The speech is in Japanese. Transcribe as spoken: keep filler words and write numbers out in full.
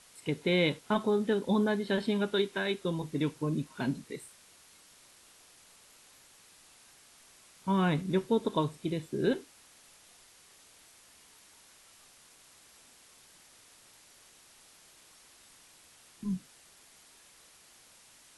つけて、あ、これで同じ写真が撮りたいと思って旅行に行く感じです。はい。旅行とかお好きです？うん。